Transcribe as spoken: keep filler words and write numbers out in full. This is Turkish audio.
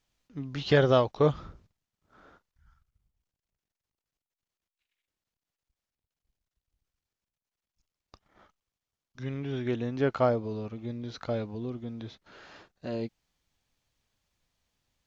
Bir kere daha oku. Gündüz gelince kaybolur. Gündüz kaybolur. Gündüz. Ee,